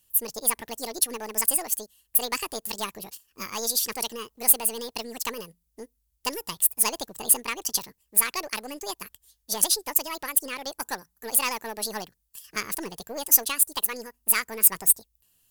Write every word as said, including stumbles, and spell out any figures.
smrti i za prokletí rodičů nebo, nebo za cizoložství, který bacha ty tvrďáku, že? A, a Ježíš na to řekne, kdo si bez viny první hoď kamenem. Hm? Tenhle text z Levitiku, který jsem právě přečetl, v základu argumentuje tak, že řeší to, co dělají pohanský národy okolo, okolo Izraele, okolo božího lidu. A v tom Levitiku je to součástí takzvaného zákona svatosti.